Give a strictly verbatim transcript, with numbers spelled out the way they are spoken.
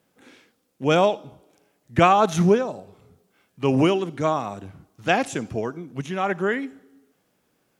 Well, God's will, the will of God, that's important. Would you not agree?